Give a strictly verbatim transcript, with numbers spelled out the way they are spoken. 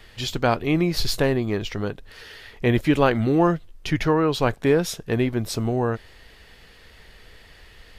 just about any sustaining instrument. And if you'd like more tutorials like this and even some more